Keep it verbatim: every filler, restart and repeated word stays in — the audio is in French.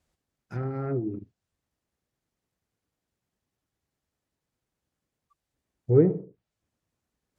Ah oui. Oui.